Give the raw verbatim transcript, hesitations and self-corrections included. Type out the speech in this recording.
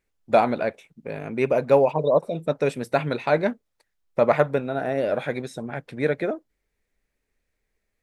بعمل اكل، يعني بيبقى الجو حر اصلا فانت مش مستحمل حاجه، فبحب ان انا ايه اروح اجيب السماعه الكبيره كده.